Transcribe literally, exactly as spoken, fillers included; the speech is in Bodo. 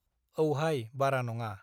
औहाय बारा नङा।